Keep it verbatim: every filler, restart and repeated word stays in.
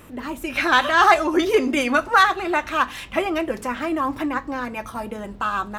ได้สิคะได้อุ้ยยินดีมากๆเลยล่ะค่ะถ้าอย่างนั้นเดี๋ยวจะให้น้องพนักงานเนี่ยคอยเดินตามนะ